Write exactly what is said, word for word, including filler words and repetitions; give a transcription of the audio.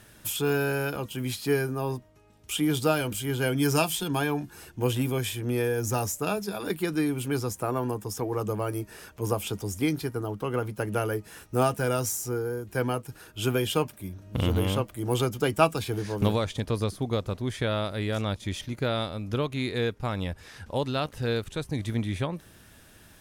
Oczywiście no, przyjeżdżają, przyjeżdżają. Nie zawsze mają możliwość mnie zastać, ale kiedy już mnie zastaną, no to są uradowani, bo zawsze to zdjęcie, ten autograf i tak dalej. No a teraz y, temat żywej szopki. Żywej mhm. szopki. Może tutaj tata się wypowie. No właśnie, to zasługa tatusia Jana Cieślika. Drogi y, panie, od lat y, wczesnych dziewięćdziesiątych